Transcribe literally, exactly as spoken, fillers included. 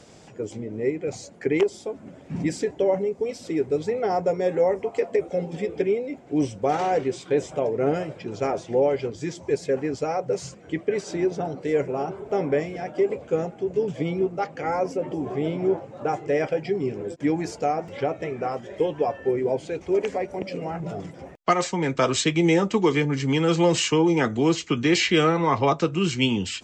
mineiras cresçam e se tornem conhecidas. E nada melhor do que ter como vitrine os bares, restaurantes, as lojas especializadas que precisam ter lá também aquele canto do vinho da casa, do vinho da terra de Minas. E o Estado já tem dado todo o apoio ao setor e vai continuar dando. Para fomentar o segmento, o governo de Minas lançou em agosto deste ano a Rota dos Vinhos,